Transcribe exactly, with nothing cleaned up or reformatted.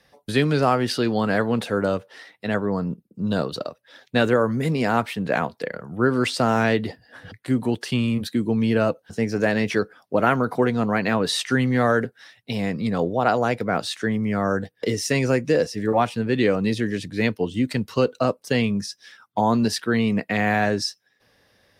Zoom is obviously one everyone's heard of and everyone knows of. Now, there are many options out there. Riverside, Google Teams, Google Meetup, things of that nature. What I'm recording on right now is StreamYard. And, you know, what I like about StreamYard is things like this. If you're watching the video, and these are just examples, you can put up things on the screen as